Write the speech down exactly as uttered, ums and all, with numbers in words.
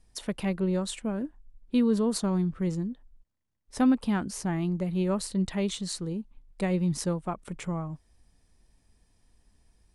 For Cagliostro, he was also imprisoned, some accounts saying that he ostentatiously gave himself up for trial.